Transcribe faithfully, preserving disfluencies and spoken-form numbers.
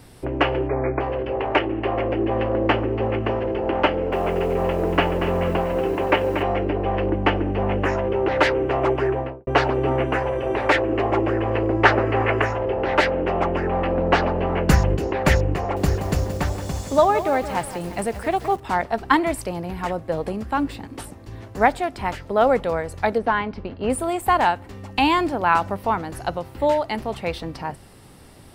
Blower door testing is a critical part of understanding how a building functions. RetroTech blower doors are designed to be easily set up and allow performance of a full infiltration test.